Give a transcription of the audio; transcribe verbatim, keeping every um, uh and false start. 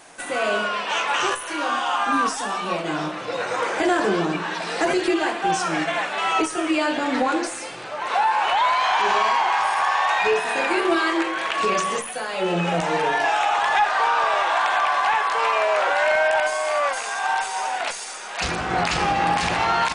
Say, let's do a new song here now. Another one. I think you like this one. It's from the album Once. Yes, this is a good one. Here's the siren for you.